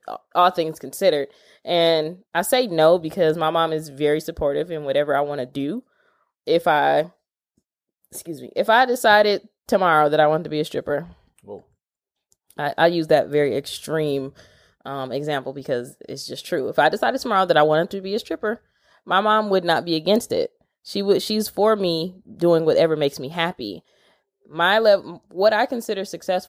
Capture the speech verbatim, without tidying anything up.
all things considered. And I say no because my mom is very supportive in whatever I want to do. If I, excuse me, if I decided tomorrow that I wanted to be a stripper, Whoa. I, I use that very extreme um, example because it's just true. If I decided tomorrow that I wanted to be a stripper, my mom would not be against it. She would. She's for me doing whatever makes me happy. My level, what I consider success